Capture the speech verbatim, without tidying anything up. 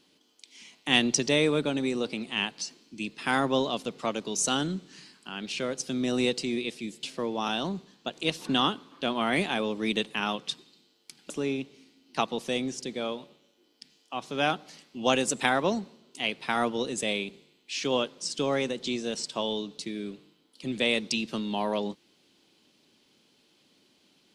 And today we're going to be looking at the parable of the prodigal son. I'm sure it's familiar to you if you've for a while, but if not, don't worry, I will read it out. A couple things to go off about. What is a parable? A parable is a short story that Jesus told to convey a deeper moral